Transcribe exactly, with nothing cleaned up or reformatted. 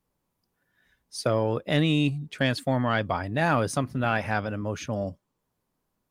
So any transformer I buy now is something that I have an emotional